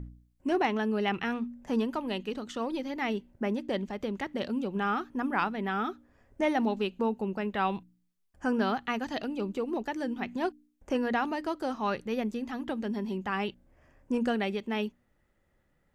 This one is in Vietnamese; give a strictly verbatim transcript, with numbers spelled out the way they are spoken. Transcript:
Nếu bạn là người làm ăn, thì những công nghệ kỹ thuật số như thế này, bạn nhất định phải tìm cách để ứng dụng nó, nắm rõ về nó. Đây là một việc vô cùng quan trọng. Hơn nữa, ai có thể ứng dụng chúng một cách linh hoạt nhất, thì người đó mới có cơ hội để giành chiến thắng trong tình hình hiện tại. Nhưng cơn đại dịch này